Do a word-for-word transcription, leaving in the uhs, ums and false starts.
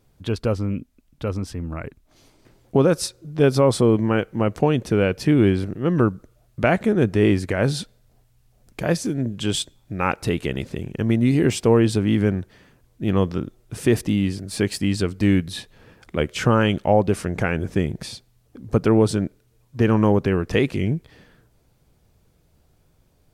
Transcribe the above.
just doesn't doesn't seem right. Well, that's that's also my, my point to that too. Is remember back in the days, guys, guys didn't just not take anything. I mean, you hear stories of even, you know, the fifties and sixties of dudes like trying all different kind of things, but there wasn't. They don't know what they were taking.